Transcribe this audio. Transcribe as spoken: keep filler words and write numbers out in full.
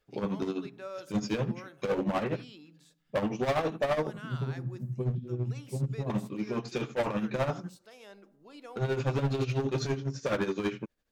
quando distanciamos, é o Maia, vamos lá e tal, depois do jogo ser fora em casa, fazemos as deslocações necessárias. Hoje,